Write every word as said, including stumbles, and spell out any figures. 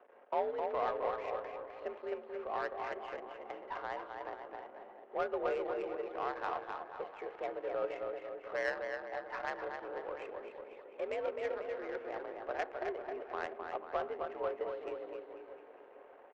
only for our worship, simply for our attention and time spent. One of the ways we use our house is through family devotion, prayer, and time with worship. It may look different for your family, but I pray that you find abundant joy this season